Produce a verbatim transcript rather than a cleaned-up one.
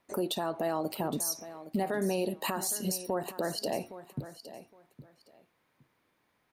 child by all accounts, never made it past his fourth birthday.